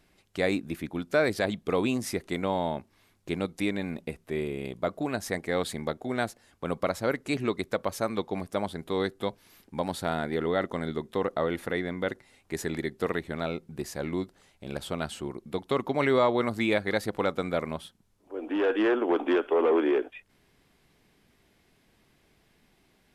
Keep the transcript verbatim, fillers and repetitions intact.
que hay dificultades, ya hay provincias que no, que no tienen este, vacunas, se han quedado sin vacunas. Bueno, para saber qué es lo que está pasando, cómo estamos en todo esto, vamos a dialogar con el doctor Abel Freidenberg, que es el director regional de salud en la zona sur. Doctor, ¿cómo le va? Buenos días, gracias por atendernos. Buen día, Ariel, buen día a toda la audiencia.